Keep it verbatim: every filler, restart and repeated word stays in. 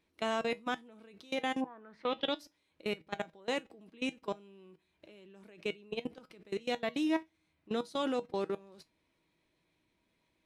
cada vez más nos requieran a nosotros eh, para poder cumplir con eh, los requerimientos que pedía la Liga, no solo por